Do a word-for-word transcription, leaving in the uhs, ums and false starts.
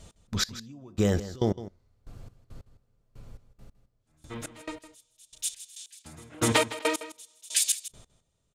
We'll see you again soon.